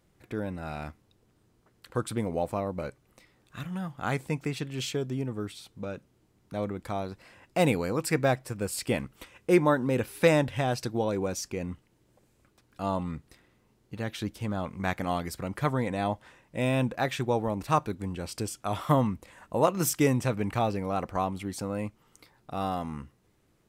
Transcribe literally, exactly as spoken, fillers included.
in uh, Perks of Being a Wallflower, but I don't know. I think they should have just shared the universe, but that would have caused... Anyway, let's get back to the skin. Abe Martin made a fantastic Wally West skin. Um, it actually came out back in August, but I'm covering it now. And actually, while we're on the topic of Injustice, um, a lot of the skins have been causing a lot of problems recently. Um,